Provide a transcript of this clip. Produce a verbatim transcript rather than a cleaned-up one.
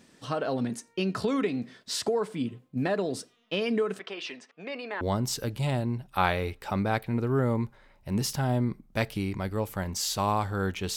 H U D elements, including score feed, medals, and notifications, minimap. Once again, I come back into the room, and this time Becky, my girlfriend, saw her just